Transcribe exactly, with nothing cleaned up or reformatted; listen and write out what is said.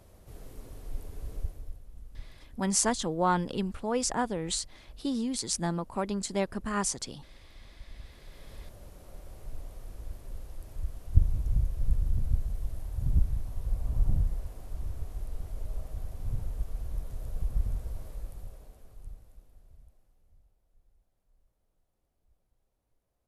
When such a one employs others, he uses them according to their capacity.